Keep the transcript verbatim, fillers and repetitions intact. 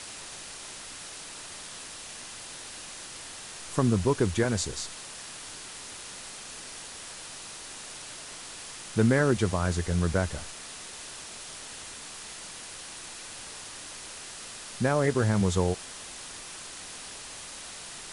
From the Book of Genesis. The marriage of Isaac and Rebekah. Now Abraham was old.